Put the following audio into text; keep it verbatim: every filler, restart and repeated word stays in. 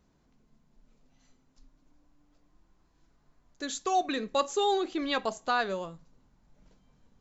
ты что блин подсолнухи мне поставила